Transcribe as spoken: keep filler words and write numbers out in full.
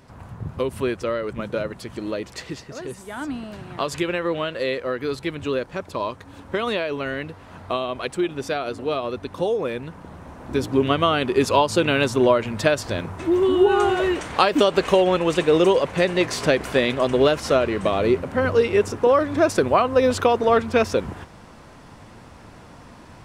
Hopefully it's all right with my diverticulitis. It was yummy. I was giving everyone a, or I was giving Julia a pep talk. Apparently I learned, um, I tweeted this out as well, that the colon, this blew my mind, is also known as the large intestine. What? I thought the colon was like a little appendix type thing on the left side of your body. Apparently it's the large intestine. Why don't they just call it the large intestine?